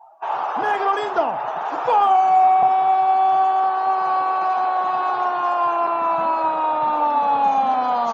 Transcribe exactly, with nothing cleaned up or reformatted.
Negro lindo. ¡Gol!